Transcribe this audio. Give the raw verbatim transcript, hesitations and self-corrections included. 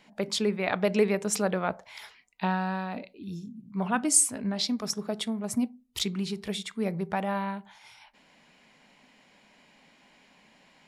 pečlivě a bedlivě to sledovat. Uh, mohla bys našim posluchačům vlastně přiblížit trošičku, jak vypadá